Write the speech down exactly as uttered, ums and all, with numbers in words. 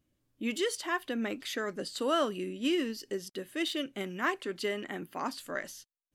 You just have to make sure the soil you use is deficient in nitrogen and phosphorus.